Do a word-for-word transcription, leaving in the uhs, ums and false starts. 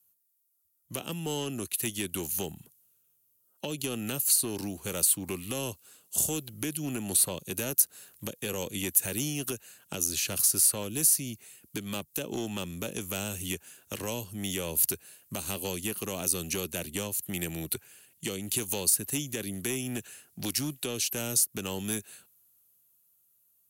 و اما نکته دوم، آیا نفس و روح رسول الله خود بدون مساعدت و ارائه طریق از شخص ثالثی به مبدأ و منبع وحی راه می‌یافت و حقایق را از آنجا دریافت می‌نمود، یا اینکه واسطه‌ای در این بین وجود داشته است به نام